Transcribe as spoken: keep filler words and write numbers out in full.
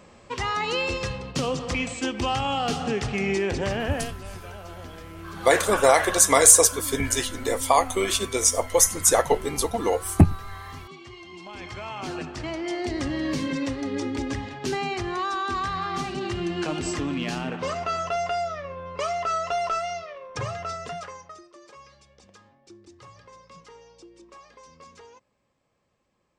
तो किस बात की है? Weitere Werke des Meisters befinden sich in der Pfarrkirche des Apostels Jakob in Sokolov.